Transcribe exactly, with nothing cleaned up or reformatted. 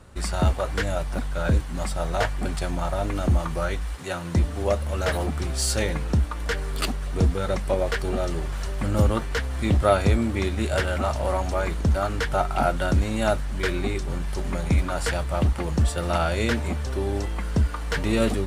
sahabatnya terkait masalah pencemaran nama baik yang dibuat oleh Robby Shane beberapa waktu lalu. Menurut Ibrahim, Billy adalah orang baik dan tak ada niat Billy untuk menghina siapapun. Selain itu, dia juga